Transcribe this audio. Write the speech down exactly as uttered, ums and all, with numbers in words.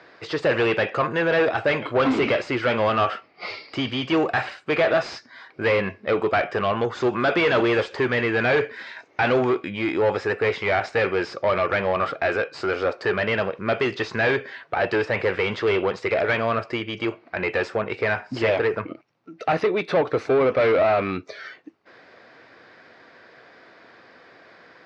it's just a really big company we're out. I think once he gets his Ring of Honor T V deal, if we get this, then it'll go back to normal. So maybe in a way there's too many of them now. I know you obviously the question you asked there was on a Ring of Honor, is it? So there's a too many, and I'm like, maybe just now, but I do think eventually he wants to get a Ring of Honor T V deal, and he does want to kind of separate yeah. them. I think we talked before about um,